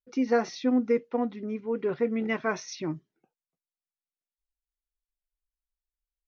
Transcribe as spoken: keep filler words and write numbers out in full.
La cotisation dépend du niveau de rémunération.